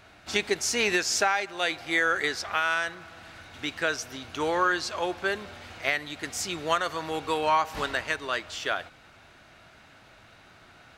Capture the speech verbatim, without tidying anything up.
As you can see, this side light here is on because the door is open, and you can see one of them will go off when the headlights shut.